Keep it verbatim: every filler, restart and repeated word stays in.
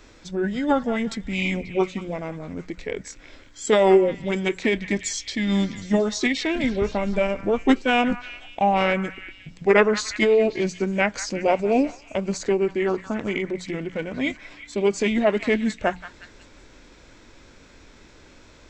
where you are going to be working one-on-one with the kids. So when the kid gets to your station, you work on the work with them on whatever skill is the next level of the skill that they are currently able to do independently. So let's say you have a kid who's practicing